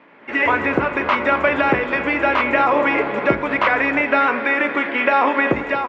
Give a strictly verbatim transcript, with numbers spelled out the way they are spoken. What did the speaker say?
ਪੰਜ ਸੱਤ ਚੀਜ਼ਾਂ ਪਹਿਲਾਂ ਹਿੱਲ ਵੀ ਦਾ ਲੀੜਾ ਹੋਵੇ, ਦੂਜਾ ਕੁਝ ਕਰੇ ਨਹੀਂ ਦਾ ਅੰਦਰ ਕੋਈ ਕੀੜਾ ਹੋਵੇ। ਤੀਜਾ